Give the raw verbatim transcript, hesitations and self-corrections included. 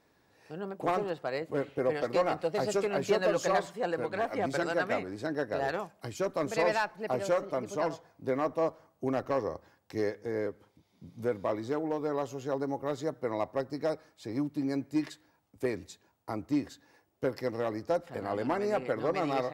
No, no me Quan... les pareix. Però, però és perdona, que, entonces això, és que no entienden lo que és la socialdemocràcia, perdóname. Deixa'm que acabi. Claro. Això tan sols, Brevedat, això tan sols denota una cosa, que eh, verbaliseu lo de la socialdemocràcia, però en la pràctica seguiu tenint tics vells, antics, perquè en realitat en Alemanya, perdona,